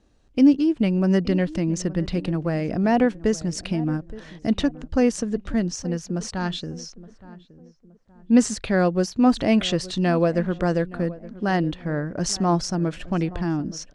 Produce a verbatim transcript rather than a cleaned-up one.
In the evening, when the dinner things had been taken away, a matter of business came up, and took the place of the prince and his moustaches. Missus Carroll was most anxious to know whether her brother could lend her a small sum of twenty pounds.